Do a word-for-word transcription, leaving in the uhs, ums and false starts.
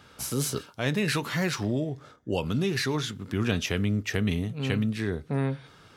死死。哎，那个时候开除，我们那个时候是，比如讲全民全民、嗯、全民制，嗯，